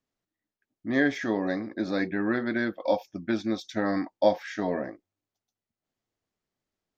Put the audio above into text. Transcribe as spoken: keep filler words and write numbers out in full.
Nearshoring is a derivative of the business term offshoring.